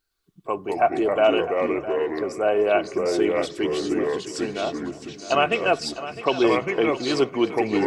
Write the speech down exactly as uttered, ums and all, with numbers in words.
probably happy about it because they uh, can see restrictions lifted sooner. And I think that's probably a, it is a good thing